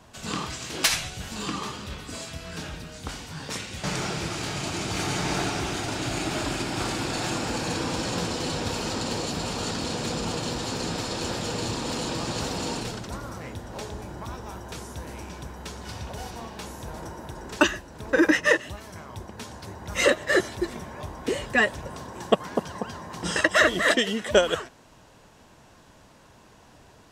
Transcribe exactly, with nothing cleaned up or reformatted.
Cut. you, you cut it.